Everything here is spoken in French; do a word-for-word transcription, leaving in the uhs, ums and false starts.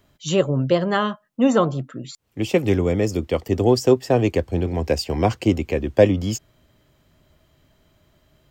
Jérôme Bernard nous en dit plus. Le chef de l'O M S, docteur Tedros, a observé qu'après une augmentation marquée des cas de paludisme,